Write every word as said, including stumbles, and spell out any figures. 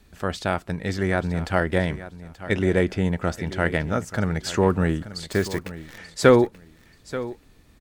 first half than Italy had in the entire game. Italy had eighteen across the entire game. That's kind of an extraordinary statistic. So, so